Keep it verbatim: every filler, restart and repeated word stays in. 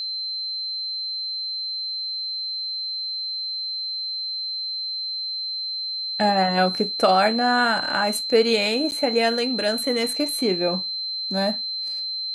É, o que torna a experiência ali a lembrança inesquecível, né?